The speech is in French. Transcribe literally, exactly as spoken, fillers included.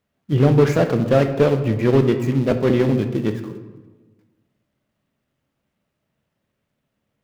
Il embaucha comme directeur du bureau d'études Napoléon de Tedesco.